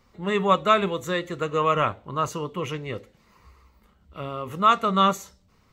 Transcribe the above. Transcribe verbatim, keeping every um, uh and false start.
Мы его отдали вот за эти договора. У нас его тоже нет. В НАТО нас